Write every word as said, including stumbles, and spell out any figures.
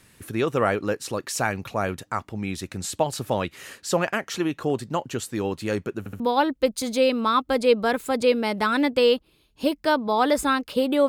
for the other outlets like SoundCloud, Apple Music and Spotify. So I actually recorded not just the audio but the ball pitch जे माप जे बर्फ जे मैदान ते हिक ball सां खेॾियो